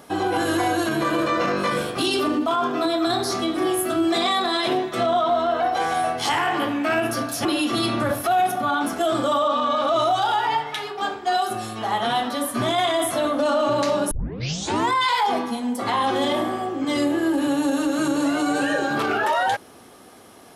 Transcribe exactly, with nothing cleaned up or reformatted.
Even bought my munchkin, he's the man I adore. Had the nerve to tell me he prefers blondes galore. Everyone knows that I'm just Nessa Rose. Second Avenue.